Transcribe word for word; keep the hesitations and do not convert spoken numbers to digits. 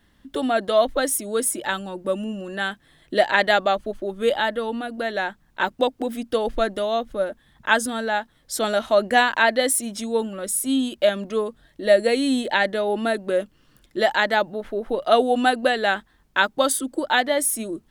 Tomedɔwɔƒe si wosi aŋɔ gbemumu na le aɖabaƒoƒo ʋɛ aɖewo megbe la, akpɔ kpovitɔwo ƒe dɔwɔƒe. Azɔ la, srɔ̃lexɔ gã aɖe si dzi woŋlɔ C E M ɖo le ɣeyiɣi aɖewo megbe. Le aɖabaƒoƒo ewo megbe la, akpɔ suku aɖe si